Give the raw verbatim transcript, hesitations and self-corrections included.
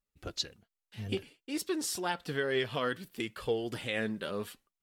he puts in. And he, he's been slapped very hard with the cold hand of